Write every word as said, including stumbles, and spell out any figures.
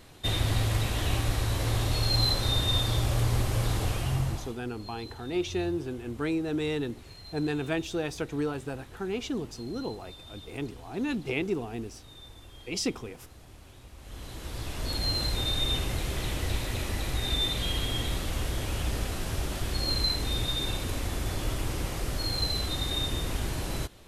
And so then I'm buying carnations and, and bringing them in, and, and then eventually I start to realize that a carnation looks a little like a dandelion. A dandelion is basically a